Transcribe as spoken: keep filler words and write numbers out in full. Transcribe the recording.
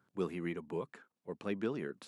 Will he read a book or play billiards?